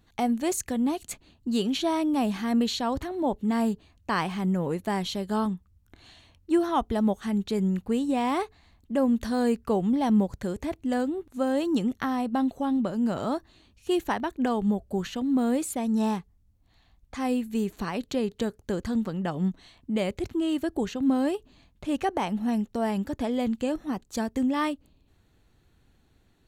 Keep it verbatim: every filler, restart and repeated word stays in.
Mvis Connect diễn ra ngày hai mươi sáu tháng một này tại Hà Nội và Sài Gòn. Du học là một hành trình quý giá, đồng thời cũng là một thử thách lớn với những ai băn khoăn bỡ ngỡ khi phải bắt đầu một cuộc sống mới xa nhà. Thay vì phải trầy trật tự thân vận động để thích nghi với cuộc sống mới, thì các bạn hoàn toàn có thể lên kế hoạch cho tương lai.